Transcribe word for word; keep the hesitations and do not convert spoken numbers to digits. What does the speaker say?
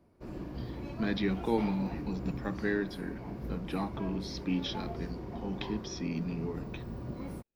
Magiacomo was the preparator of Jocko's Speed Shop in Poughkeepsie, New York.